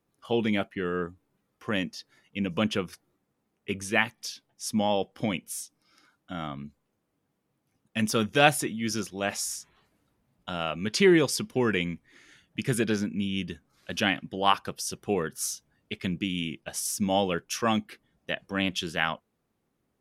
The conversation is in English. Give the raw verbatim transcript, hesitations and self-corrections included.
holding up your print in a bunch of exact small points. Um, and so thus it uses less uh, material supporting because it doesn't need a giant block of supports. It can be a smaller trunk that branches out